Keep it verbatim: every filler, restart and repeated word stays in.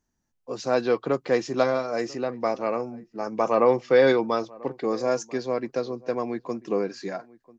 O sea, yo creo que ahí sí la, ahí sí la embarraron, la embarraron feo, más porque vos sabes que eso ahorita es un tema muy controversial.